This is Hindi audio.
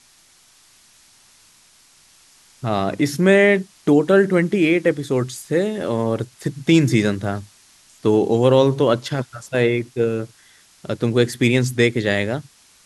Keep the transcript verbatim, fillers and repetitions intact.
हाँ, इसमें टोटल ट्वेंटी एट एपिसोड्स थे और थ- तीन सीजन था। तो ओवरऑल तो अच्छा खासा एक अ, तुमको एक्सपीरियंस दे के जाएगा।